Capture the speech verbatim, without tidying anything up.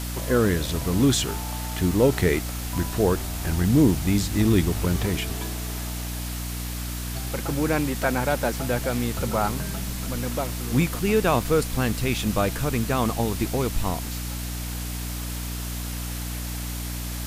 areas of the looser to locate, report, and remove these illegal plantations. Perkebunan di Tanah Rata sudah kami tebang, menebang. We cleared our first plantation by cutting down all of the oil palms.